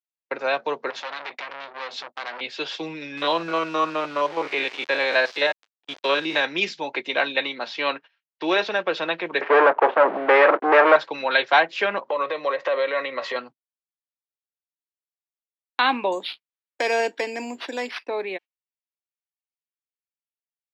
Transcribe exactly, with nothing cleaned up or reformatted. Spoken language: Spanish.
Interpretada por personas de carne y hueso. Para mí eso es un no, no, no, no, no, porque le quita la gracia y todo el dinamismo que tiene la animación. ¿Tú eres una persona que prefiere las cosas, ver, verlas como live action o no te molesta ver la animación? Ambos, pero depende mucho de la historia.